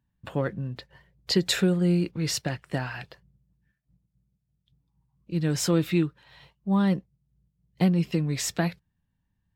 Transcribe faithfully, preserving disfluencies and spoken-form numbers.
important to truly respect that. You know, so if you want anything respect